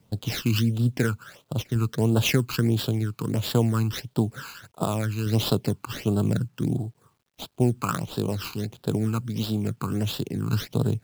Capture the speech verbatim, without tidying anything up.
Ti svůj vítr vlastně do toho našeho přemýšlení, do toho našeho mindsetu a že zase to posuneme tu spolupráci vlastně, kterou nabízíme pro naše investory